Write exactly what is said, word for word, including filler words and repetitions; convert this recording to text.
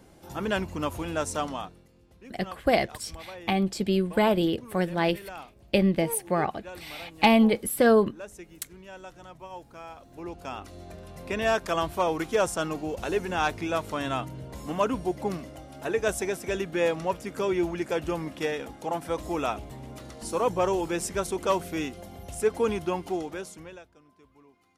equipped and to be ready for life in this world. And so Mamadou Bokoum alega segasgali be mopti kaw ye wulika jom ke koronfe kola soro baro obe siga soka fe se koni donko obe sumela kanute bolo